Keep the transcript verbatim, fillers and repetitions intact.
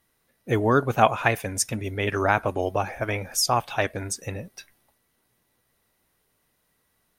A word without hyphens can be made wrappable by having soft hyphens in it.